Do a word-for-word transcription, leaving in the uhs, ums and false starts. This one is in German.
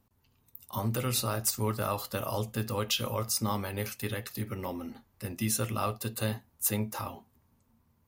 Andererseits wurde auch der alte deutsche Ortsname nicht direkt übernommen, denn dieser lautete "Tsingtau".